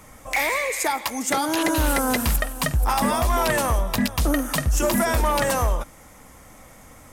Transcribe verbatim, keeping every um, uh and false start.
Eh, chakou chakou. Ah, maman, chauffeur, maman.